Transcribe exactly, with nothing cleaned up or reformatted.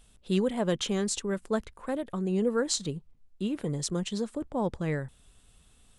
He would have a chance to reflect credit on the university, even as much as a football player.